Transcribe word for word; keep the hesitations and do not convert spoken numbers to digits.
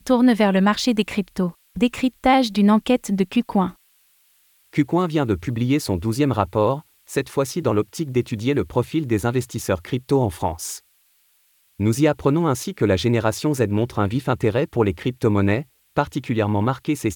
tourne vers le marché des cryptos. Décryptage d'une enquête de Kucoin. Kucoin vient de publier son douzième rapport, cette fois-ci dans l'optique d'étudier le profil des investisseurs crypto en France. Nous y apprenons ainsi que la génération Z montre un vif intérêt pour les crypto-monnaies, particulièrement marqué ces